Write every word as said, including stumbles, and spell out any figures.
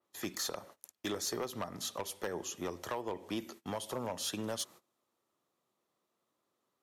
fixa, i les seves mans, els peus i el trau del pit mostren els signes